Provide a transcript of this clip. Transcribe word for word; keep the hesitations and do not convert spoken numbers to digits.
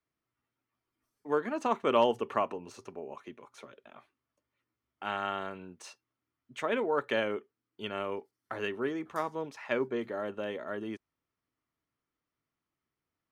we're going to talk about all of the problems with the Milwaukee Bucks right now. And try to work out, you know, are they really problems? How big are they? Are these